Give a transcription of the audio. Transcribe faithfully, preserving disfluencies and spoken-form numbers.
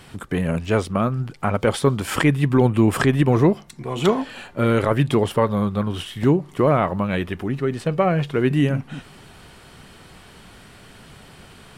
Donc, un jazzman à la personne de Freddy Blondeau. Freddy, bonjour. Bonjour. Euh, ravi de te recevoir dans, dans notre studio. Tu vois, Armand a été poli, tu vois, il est sympa, hein, je te l'avais dit. Hein.